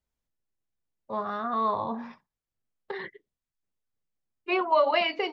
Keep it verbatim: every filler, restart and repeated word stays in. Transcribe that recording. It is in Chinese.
哇哦！所以我我也在